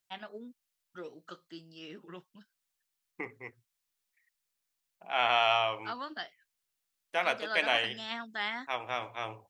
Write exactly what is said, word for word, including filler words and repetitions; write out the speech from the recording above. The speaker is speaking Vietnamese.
nó uống rượu cực kỳ nhiều luôn. À, ông có thể chắc là cái này Nga không ta? Không không không